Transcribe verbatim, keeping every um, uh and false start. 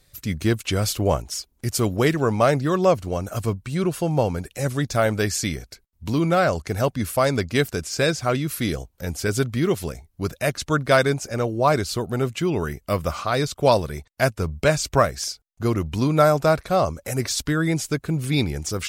If you give just once, it's a way to remind your loved one of a beautiful moment every time they see it. Blue Nile can help you find the gift that says how you feel and says it beautifully, with expert guidance and a wide assortment of jewelry of the highest quality at the best price. Go to Blue Nile dot com and experience the convenience of